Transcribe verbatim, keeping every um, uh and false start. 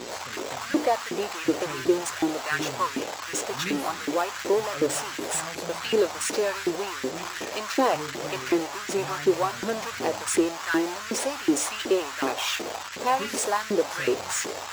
Look at the detail paintings on the dashboard, the stitching on the white foam of the seats, the feel of the steering wheel. In fact, it can do zero to one hundred at the same time. Mercedes C A. Harry slammed the brakes.